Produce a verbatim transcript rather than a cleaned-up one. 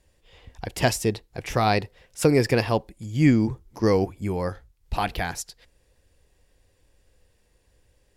I've tested, I've tried, something that's going to help you grow your podcast.